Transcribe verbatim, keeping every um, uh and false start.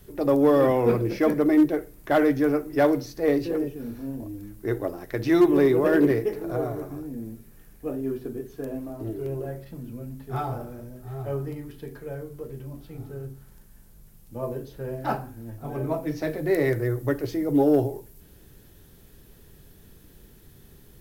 to the world and shoved them into carriages at Youth Station. It was like a jubilee, weren't it? Uh, well, it used to be the same after mm. elections, wasn't it? Ah, uh, ah. How they used to crowd, but they don't seem to bother saying. Ah, I wonder what they said today. They were to see them all